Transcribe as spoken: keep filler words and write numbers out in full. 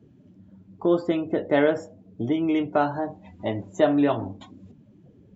Koh Seng Kiat Terence Lim Lim Peng Han and Sam Leong